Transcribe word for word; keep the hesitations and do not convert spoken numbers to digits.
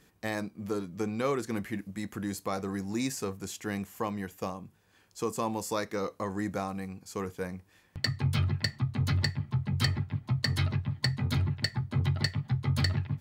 and the, the note is going to be produced by the release of the string from your thumb. So it's almost like a, a rebounding sort of thing.